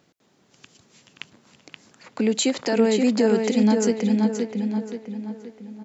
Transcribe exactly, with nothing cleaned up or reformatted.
включи второе видео тринадцать тринадцать тринадцать тринадцать тринадцать